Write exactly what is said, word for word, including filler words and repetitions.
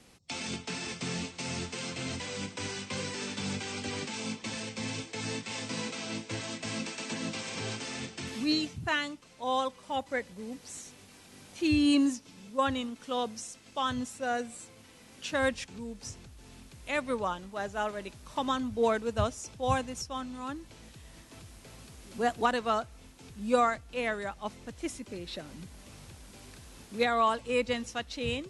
We thank all corporate groups, teams, running clubs, sponsors, church groups, everyone who has already come on board with us for this fun run, whatever your area of participation. We are all agents for change.